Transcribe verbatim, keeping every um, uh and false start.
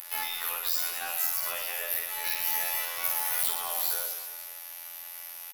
Wie größten Herzensbrecher der Weltgeschichte zu Hause.